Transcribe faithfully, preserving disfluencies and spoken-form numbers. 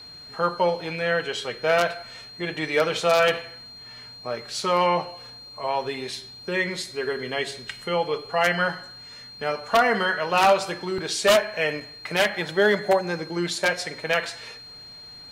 purple in there, just like that. You're going to do the other side, like so. All these things, they're going to be nice and filled with primer. Now the primer allows the glue to set and connect. It's very important that the glue sets and connects